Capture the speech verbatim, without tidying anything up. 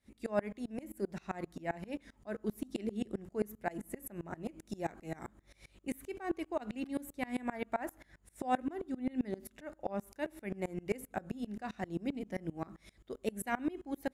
Security में सुधार किया है और उसी के लिए ही उनको इस प्राइज से सम्मानित किया गया। इसके बाद देखो अगली न्यूज़ क्या है हमारे पास, former union minister Oscar Fernandes, अभी इनका हाल ही में निधन हुआ। तो एग्जाम में पूछ सकते